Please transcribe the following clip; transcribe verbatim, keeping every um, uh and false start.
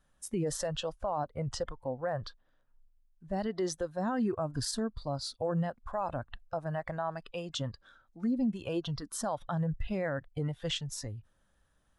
It's the essential thought in typical rent, that it is the value of the surplus or net product of an economic agent, leaving the agent itself unimpaired in efficiency.